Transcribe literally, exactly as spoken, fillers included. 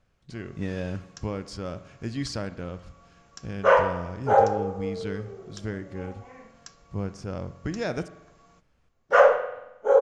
too. Yeah. But uh, you signed up, and uh, yeah, did a little Weezer. It was very good. But uh, but yeah, that's